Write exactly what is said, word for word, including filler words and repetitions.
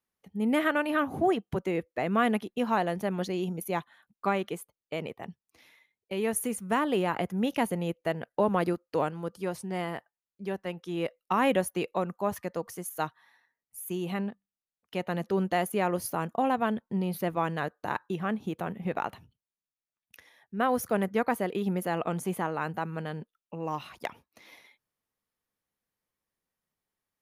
niin nehän on ihan huipputyyppejä. Mä ainakin ihailen semmoisia ihmisiä kaikista eniten. Ei ole siis väliä, että mikä se niiden oma juttu on, mutta jos ne jotenkin aidosti on kosketuksissa siihen, ketä ne tuntee sielussaan olevan, niin se vaan näyttää ihan hiton hyvältä. Mä uskon, että jokaisella ihmisellä on sisällään tämmöinen lahja.